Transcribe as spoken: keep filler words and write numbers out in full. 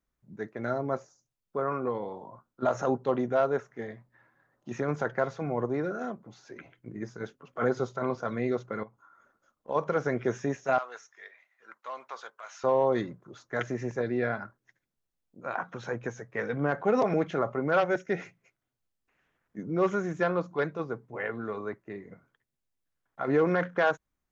de que nada más fueron lo, las autoridades que quisieron sacar su mordida, pues sí, dices, pues para eso están los amigos, pero otras en que sí sabes que el tonto se pasó y pues casi sí sería, ah, pues hay que se quede. Me acuerdo mucho la primera vez que, no sé si sean los cuentos de pueblo, de que había una casa